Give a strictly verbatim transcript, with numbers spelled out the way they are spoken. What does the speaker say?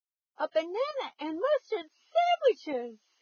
a banana and mustard sandwiches.